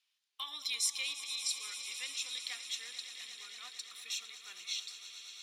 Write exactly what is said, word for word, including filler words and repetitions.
All the escapees were eventually captured and were not officially punished.